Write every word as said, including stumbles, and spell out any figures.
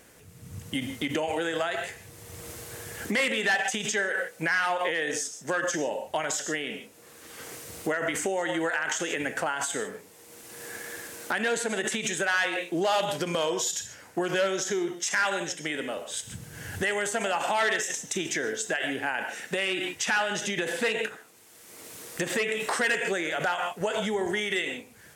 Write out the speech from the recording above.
you, you don't really like. Maybe that teacher now is virtual on a screen, where before you were actually in the classroom. I know some of the teachers that I loved the most were those who challenged me the most. They were some of the hardest teachers that you had. They challenged you to think, to think critically about what you were reading,